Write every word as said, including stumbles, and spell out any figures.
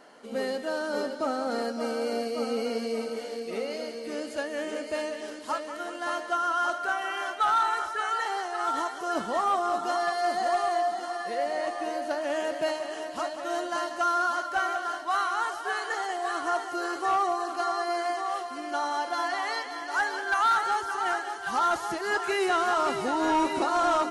मेरा पानी एक सर पे हक लगा कर वासले हक हो गए, एक सर पे हक लगा कर वासले हक हो गए। नारा अल्लाह से हासिल किया हूँ